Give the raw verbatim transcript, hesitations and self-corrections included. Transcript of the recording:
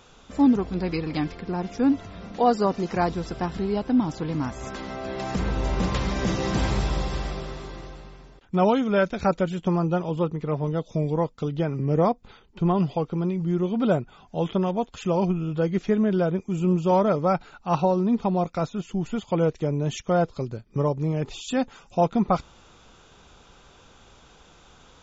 Fon ruknida berilgan fikrlar uchun Ozodlik radiosi tahririyati mas'ul emas. Navoiy viloyati Xatirchi tumanidan Ozod mikrofonga qo'ng'iroq qilgan Mirob tuman hokimining buyrug'i bilan Oltinobod qishlog'i hududidagi fermerlarning uzumzori va aholining tomorqasi suvsiz qolayotganidan shikoyat qildi. Mirobning aytishicha, hokim paxta